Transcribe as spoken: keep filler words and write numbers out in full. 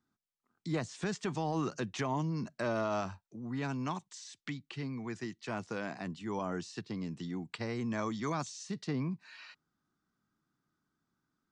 Yes, first of all, uh, John, uh, we are not speaking with each other and you are sitting in the U K. No, you are sitting